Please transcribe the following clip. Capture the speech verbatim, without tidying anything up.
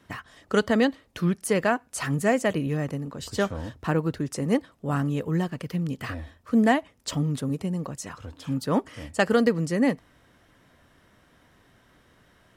그렇다면 둘째가 장자의 자리를 이어야 되는 것이죠. 그렇죠. 바로 그 둘째는 왕위에 올라가게 됩니다. 네. 훗날 정종이 되는 거죠. 그렇죠. 정종. 네. 자, 그런데 문제는